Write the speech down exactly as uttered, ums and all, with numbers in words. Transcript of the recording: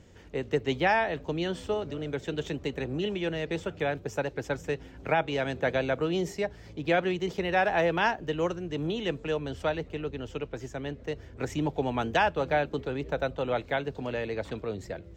Eh, desde ya el comienzo de una inversión de ochenta y tres mil millones de pesos que va a empezar a expresarse rápidamente acá en la provincia y que va a permitir generar además del orden de mil empleos mensuales, que es lo que nosotros precisamente recibimos como mandato acá desde el punto de vista tanto de los alcaldes como de la delegación provincial.